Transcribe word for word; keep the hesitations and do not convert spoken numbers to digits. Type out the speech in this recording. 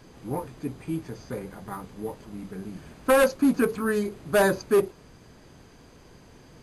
What did Peter say about what we believe? First Peter three, verse fifteen.